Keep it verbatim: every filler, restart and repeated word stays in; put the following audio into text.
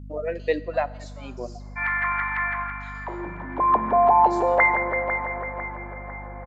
Moral बिल्कुल आपने सही बोला।